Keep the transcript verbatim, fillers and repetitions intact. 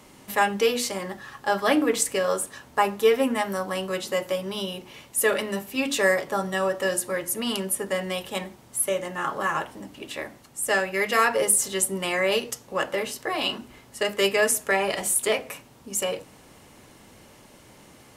foundation of language skills by giving them the language that they need, so in the future they'll know what those words mean, so then they can say them out loud in the future. So your job is to just narrate what they're spraying. So if they go spray a stick, you say,